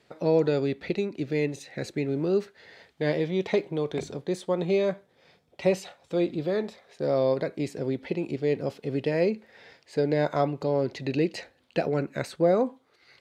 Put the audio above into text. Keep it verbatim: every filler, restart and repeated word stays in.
all the repeating events has been removed. Now if you take notice of this one here, test three event, so that is a repeating event of every day. So now I'm going to delete that one as well.